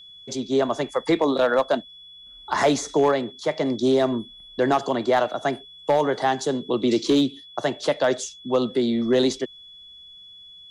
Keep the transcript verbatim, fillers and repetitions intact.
game. I think for people that are looking a high-scoring, kicking game, they're not going to get it. I think ball retention will be the key. I think kick-outs will be really strategic.